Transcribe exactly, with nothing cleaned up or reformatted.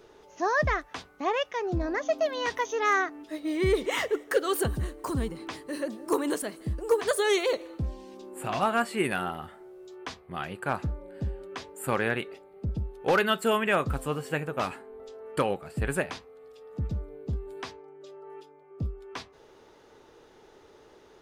そうだ、誰かに飲ませてみようかしら。えー、工藤さん来ないで、ごめんなさいごめんなさい。騒がしいな。まあいいか。それより俺の調味料はカツオだしだけとかどうかしてるぜ。